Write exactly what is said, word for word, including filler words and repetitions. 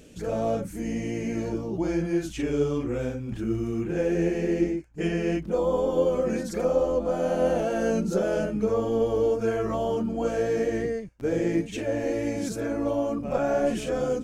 God feel when his children today ignore his commands and go their own way? They chase their own passions